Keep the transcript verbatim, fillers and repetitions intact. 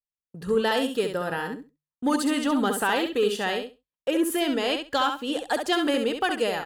دھلائی کے دوران مجھے جو مسائل پیش آئے ان سے میں کافی اچنبھے میں پڑ گیا۔